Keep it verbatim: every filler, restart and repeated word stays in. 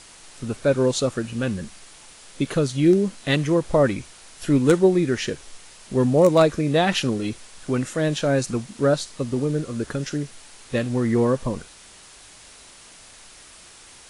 for the federal suffrage amendment, because you and your party, through liberal leadership, were more likely nationally to enfranchise the rest of the women of the country than were your opponents.